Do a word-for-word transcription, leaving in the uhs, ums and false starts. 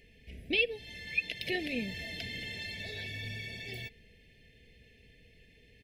Mabel, come here.